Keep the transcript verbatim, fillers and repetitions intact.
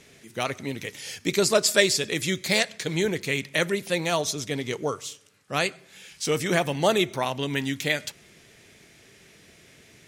You've got to communicate. Because let's face it, if you can't communicate, everything else is going to get worse, right? So if you have a money problem and you can't